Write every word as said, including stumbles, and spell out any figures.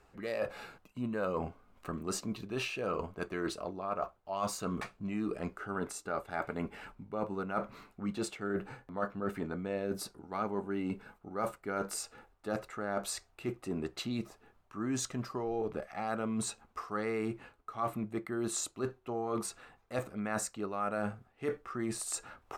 Yeah, you know from listening to this show that there's a lot of awesome new and current stuff happening, bubbling up. We just heard Mark Murphy and the Meds, Rivalry, Rough Guts, Death Traps, Kicked in the Teeth, Bruise Control, The Atoms, Prey, Coffin Vickers, Split Dogs, F. Emasculata, Hip Priests,